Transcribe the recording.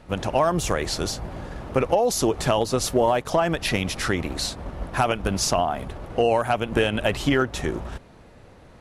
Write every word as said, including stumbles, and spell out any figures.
into arms races, but also it tells us why climate change treaties haven't been signed or haven't been adhered to.